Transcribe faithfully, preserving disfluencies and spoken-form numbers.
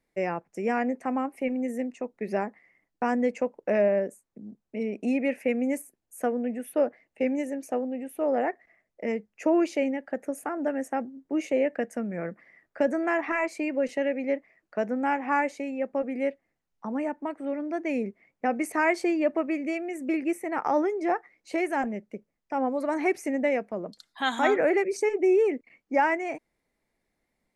şey yaptı. Yani tamam, feminizm çok güzel. Ben de çok e, e, iyi bir feminist savunucusu, feminizm savunucusu olarak e, çoğu şeyine katılsam da mesela bu şeye katılmıyorum. Kadınlar her şeyi başarabilir, kadınlar her şeyi yapabilir ama yapmak zorunda değil. Ya biz her şeyi yapabildiğimiz bilgisini alınca şey zannettik. Tamam, o zaman hepsini de yapalım. Hı Hayır, hı. öyle bir şey değil. Yani